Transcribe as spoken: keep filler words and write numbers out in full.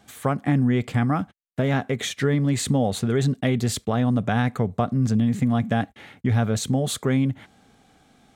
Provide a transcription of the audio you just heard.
front and rear camera, they are extremely small. So there isn't a display on the back or buttons and anything like that. You have a small screen.